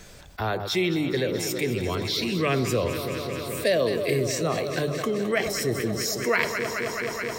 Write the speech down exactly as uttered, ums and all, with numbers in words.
Uh, Julie, the little skinny one, she runs off. Phil is like aggressive and scrappy.